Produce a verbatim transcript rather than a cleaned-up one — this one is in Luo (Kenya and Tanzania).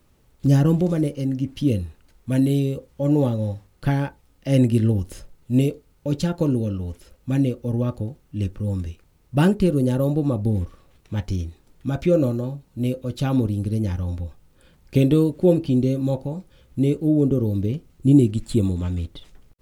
Nyarombo mane en gi pien mane onwang'o ka en gi luth ne ochako luwo luth mane orwako lep rombe. Bang' tero nyarombo mabor matin, mapio nono ne ochamo ringre nyarombo. Kendo kuom kinde moko ne owuondo rombe ni ne gichiemo mamit.